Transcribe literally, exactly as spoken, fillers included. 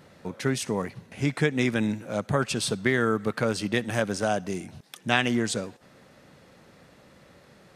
Well, true story. He couldn't even uh, purchase a beer because he didn't have his I D. ninety years old.